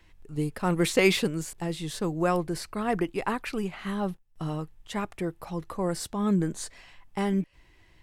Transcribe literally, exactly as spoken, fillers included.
the conversations, as you so well described it. You actually have a chapter called Correspondence, and